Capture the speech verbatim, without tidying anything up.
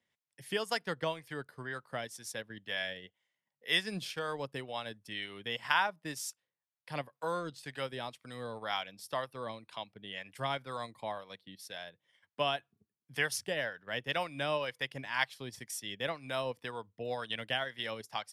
It feels like they're going through a career crisis every day, isn't sure what they want to do. They have this kind of urge to go the entrepreneurial route and start their own company and drive their own car, like you said. But they're scared, right? They don't know if they can actually succeed. They don't know if they were born. You know, Gary Vee always talks